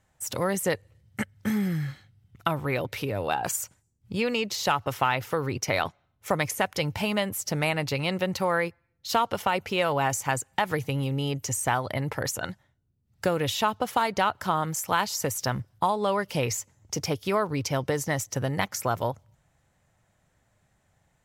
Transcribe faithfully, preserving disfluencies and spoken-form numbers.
Or is it a real P O S? You need Shopify for retail. From accepting payments to managing inventory, Shopify P O S has everything you need to sell in person. Go to shopify.com slash system, all lowercase, to take your retail business to the next level